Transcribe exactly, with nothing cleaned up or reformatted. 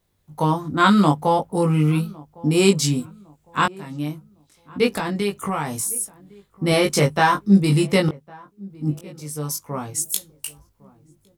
kọ na nnọkọ oriri na-eji akanye dịka ndị Kraịst na-echeta mbilite nke Jizọs Kraịst.